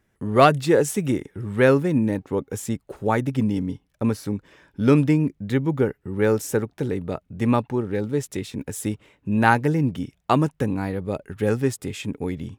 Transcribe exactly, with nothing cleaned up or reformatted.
ꯔꯥꯖ꯭ꯌ ꯑꯁꯤꯒꯤ railway network ꯑꯁꯤ ꯈ꯭ꯋꯥꯏꯗꯒꯤ ꯅꯦꯝꯃꯤ ꯑꯃꯁꯨꯡ ꯂꯨꯝꯗꯤꯡ ꯗꯤꯕ꯭ꯔꯨꯒꯔ ꯔꯦꯜ ꯁꯔꯨꯛꯇ ꯂꯩꯕ ꯗꯤꯃꯥꯄꯨꯔ ꯔꯦꯜꯋꯦ ꯁ꯭ꯇꯦꯁꯟ ꯑꯁꯤ ꯅꯥꯒꯥꯂꯦꯟꯗꯒꯤ ꯑꯃꯠꯇ ꯉꯥꯏꯔꯕ ꯔꯦꯜꯋꯦ ꯁ꯭ꯇꯦꯁꯟ ꯑꯣꯏꯔꯤ꯫